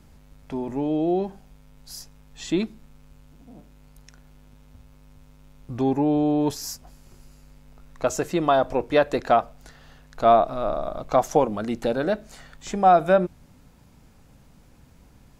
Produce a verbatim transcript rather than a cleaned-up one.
دروس și durus, ca să fie mai apropiate ca, ca, ca formă literele. Și mai avem